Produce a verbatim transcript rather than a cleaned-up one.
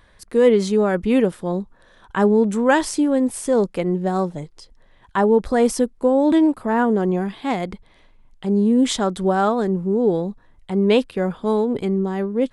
As good as you are beautiful, I will dress you in silk and velvet. I will place a golden crown on your head, and you shall dwell and rule and make your home in my rich